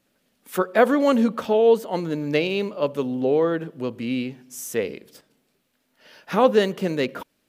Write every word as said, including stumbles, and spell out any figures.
For everyone who calls on the name of the Lord will be saved. How then can they call